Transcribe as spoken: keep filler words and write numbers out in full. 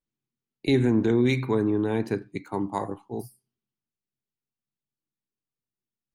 Even the weak when united become powerful.